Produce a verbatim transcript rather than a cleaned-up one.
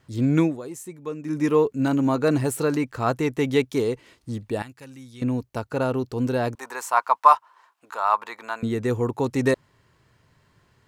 ಇನ್ನೂ ವಯಸ್ಸಿಗ್ ಬಂದಿಲ್ದಿರೋ ನನ್ ಮಗನ್ ಹೆಸ್ರಲ್ಲಿ ಖಾತೆ ತೆಗ್ಯಕ್ಕೆ ಈ ಬ್ಯಾಂಕಲ್ಲಿ ಏನೂ ತಕರಾರು, ತೊಂದ್ರೆ ಆಗ್ದಿದ್ರೆ ಸಾಕಪ್ಪ! ಗಾಬ್ರಿಗ್ ನನ್ ಎದೆ ಹೊಡ್ಕೋತಿದೆ.